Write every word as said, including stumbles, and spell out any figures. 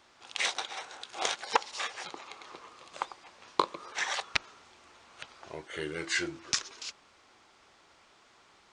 Okay, that should